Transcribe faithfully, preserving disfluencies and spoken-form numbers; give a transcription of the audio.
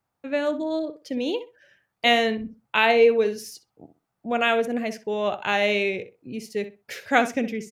available to me. And I was when I was in high school, I used to cross country